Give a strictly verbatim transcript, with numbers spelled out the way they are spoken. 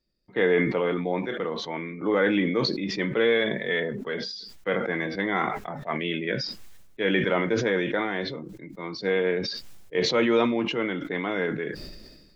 que dentro del monte, pero son lugares lindos y siempre eh, pues pertenecen a, a familias que literalmente se dedican a eso. Entonces, eso ayuda mucho en el tema de, de,